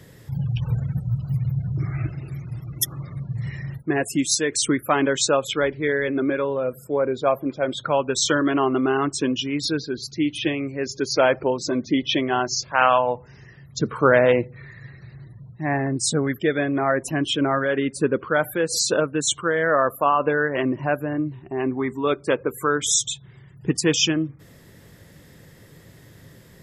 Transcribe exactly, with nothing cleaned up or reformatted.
Matthew six, we find ourselves right here in the middle of what is oftentimes called the Sermon on the Mount, and Jesus is teaching his disciples and teaching us how to pray. And so we've given our attention already to the preface of this prayer, Our Father in Heaven, and we've looked at the first petition.